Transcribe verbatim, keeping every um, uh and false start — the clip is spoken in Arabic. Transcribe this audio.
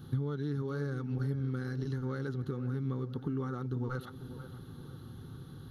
هو ليه هواية مهمة، ليه الهواية لازم تبقى مهمة ويبقى كل واحد عنده هواية في